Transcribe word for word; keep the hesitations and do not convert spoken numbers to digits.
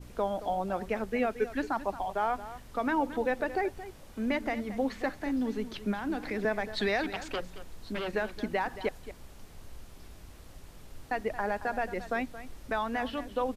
qu'on on a regardé un peu plus en profondeur comment on pourrait peut-être mettre à niveau certains de nos équipements, notre réserve actuelle, parce que c'est une réserve qui date, puis à la table à dessin, bien, on ajoute d'autres